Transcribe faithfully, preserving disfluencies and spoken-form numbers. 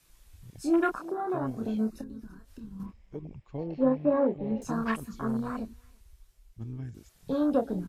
じゅうろくコーナーを触れる距離があっても、寄せ合う電車はそこにある。引力の